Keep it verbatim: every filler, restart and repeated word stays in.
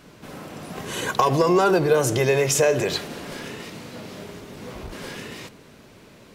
Ablamlar da biraz gelenekseldir.